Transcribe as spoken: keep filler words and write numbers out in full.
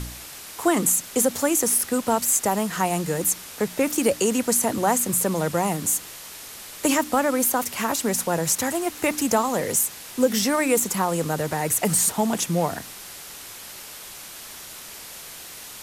Quince is a place to scoop up stunning high-end goods for fifty to eighty percent less than similar brands. They have buttery soft cashmere sweaters starting at fifty dollars, luxurious Italian leather bags, and so much more.